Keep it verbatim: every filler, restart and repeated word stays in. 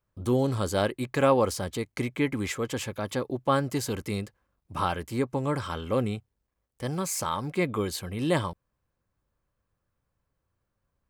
दोन हजार इकरा वर्साचे क्रिकेट विश्वचषकाच्या उपांत्य सर्तींत भारतीय पंगड हारलो न्ही, तेन्ना सामकें गळसणिल्लें हांव.